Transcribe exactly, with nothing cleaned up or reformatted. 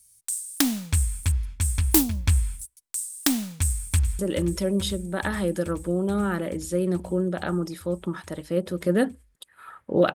الانترنشيب بقى هيدربونا على ازاي نكون بقى مضيفات محترفات وكده.